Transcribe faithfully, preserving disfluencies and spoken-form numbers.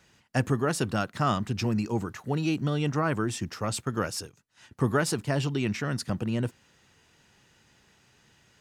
at Progressive dot com to join the over twenty-eight million drivers who trust Progressive. Progressive Casualty Insurance Company and